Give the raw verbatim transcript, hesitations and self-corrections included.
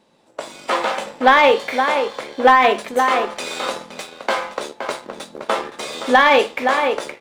like, like, like, like, like, like.